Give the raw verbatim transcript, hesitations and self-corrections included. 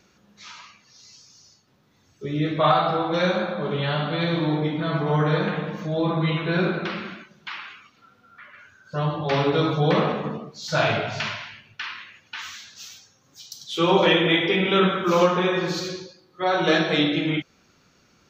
तो ये पाथ हो गया और यहाँ पे वो कितना ब्रॉड है, four metre from all the four sides. So a rectangular plot है जिसका लेंथ eighty मीटर.